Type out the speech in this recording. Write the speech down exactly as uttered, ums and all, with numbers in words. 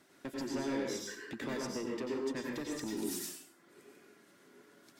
have desires because they don't have destinies.